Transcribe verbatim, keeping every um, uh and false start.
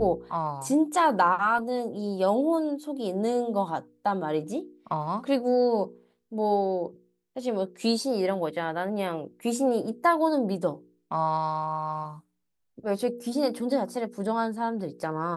어, 진짜 나는 이 영혼 속에 있는 것 같단 말이지? 어, 그리고 뭐 사실 뭐 귀신 이런 거 있잖아. 나는 그냥 귀신이 있다고는 믿어. 어, 왜 저 귀신의 존재 자체를 부정하는 사람들 있잖아.